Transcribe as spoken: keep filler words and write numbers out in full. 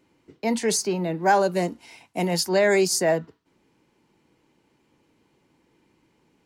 interesting and relevant. And as Larry said,